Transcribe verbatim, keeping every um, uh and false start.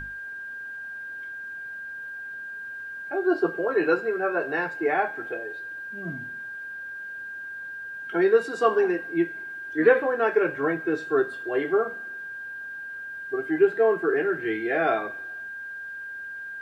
Kind of disappointed. It doesn't even have that nasty aftertaste. Hmm. I mean, this is something that you, you're definitely not going to drink this for its flavor. But if you're just going for energy, yeah.